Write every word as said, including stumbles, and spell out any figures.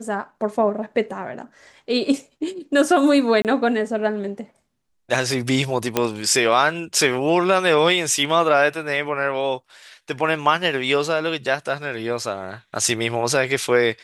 O sea, por favor, respeta, ¿verdad? Y, y no son muy buenos con eso realmente. Así mismo, tipo, se van, se burlan de vos y encima otra vez te tenés que poner vos, te pones más nerviosa de lo que ya estás nerviosa, ¿verdad? Así mismo, vos sabés que fue.